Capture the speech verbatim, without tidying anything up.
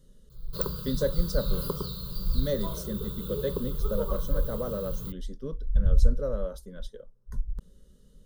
Fins a quinze punts. Mèrits cientificotècnics de la persona que avala la sol·licitud en el centre de destinació.